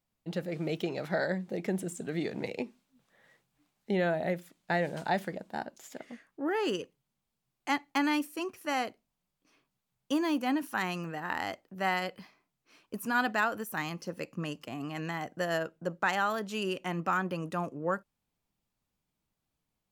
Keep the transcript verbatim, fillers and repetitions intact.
scientific making of her that consisted of you and me. You know, I've, I don't know. I forget that still. Right. And and I think that in identifying that, that it's not about the scientific making and that the, the biology and bonding don't work